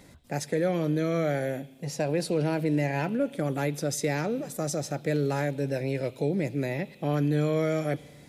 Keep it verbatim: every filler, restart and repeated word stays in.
Parce que là, on a euh, des services aux gens vulnérables là, qui ont de l'aide sociale. Ça, ça s'appelle l'aide de dernier recours maintenant. On a euh,